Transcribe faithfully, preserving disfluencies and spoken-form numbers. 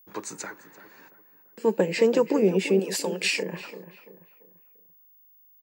不自在。父本身就不允许你松弛。